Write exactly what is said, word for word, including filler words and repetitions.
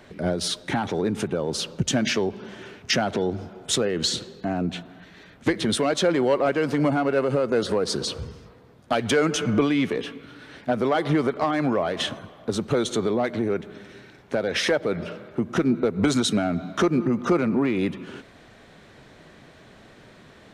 as cattle, infidels, potential chattel slaves and victims. Well, I tell you what, I don't think Muhammad ever heard those voices. I don't believe it. And the likelihood that I'm right, as opposed to the likelihood that a shepherd who couldn't, a businessman couldn't, who couldn't read,